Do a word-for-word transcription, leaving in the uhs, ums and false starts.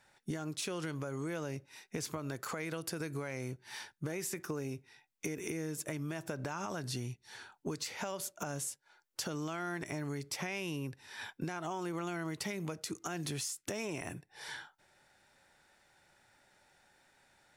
young children, but really it's from the cradle to the grave. Basically, it is a methodology which helps us to learn and retain, not only learn and retain, but to understand